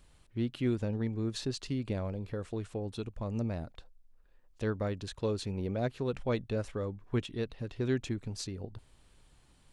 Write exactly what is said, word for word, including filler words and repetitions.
Rikyū then removes his tea gown and carefully folds it upon the mat, thereby disclosing the immaculate white death robe which it had hitherto concealed.